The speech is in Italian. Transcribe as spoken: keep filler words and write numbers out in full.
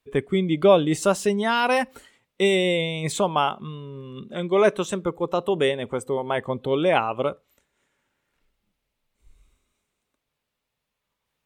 quindi Gollis a segnare. E insomma mh, è un golletto sempre quotato bene questo ormai contro Le Havre.